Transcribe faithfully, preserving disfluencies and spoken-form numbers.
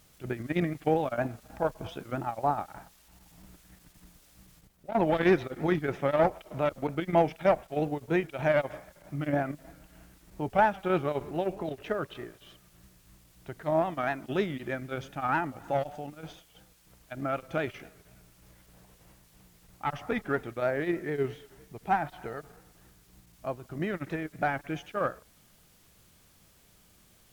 to be meaningful and purposive in our life. One of the ways that we have felt that would be most helpful would be to have men who are pastors of local churches to come and lead in this time of thoughtfulness and meditation. Our speaker today is the pastor of the Community Baptist Church.